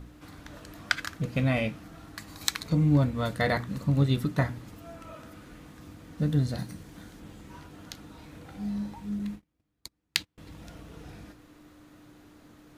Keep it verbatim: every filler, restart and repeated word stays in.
Thì cái này thông nguồn và cài đặt cũng không có gì phức tạp, rất đơn giản.